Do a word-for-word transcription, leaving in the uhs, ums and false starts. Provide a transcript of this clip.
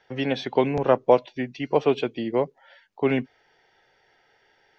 avviene secondo un rapporto di tipo associativo con il